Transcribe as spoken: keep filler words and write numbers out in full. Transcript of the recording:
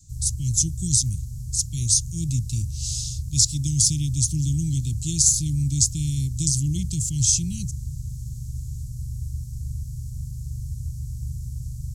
Spațiu cosmic, Space Oddity, deschide o serie destul de lungă de piese unde este dezvăluită fascinat